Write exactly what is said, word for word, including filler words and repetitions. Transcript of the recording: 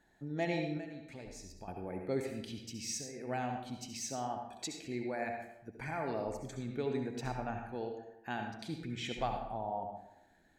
Many, many places, by the way, both in Kitisar, around Kitisar, particularly where the parallels between building the tabernacle and keeping Shabbat are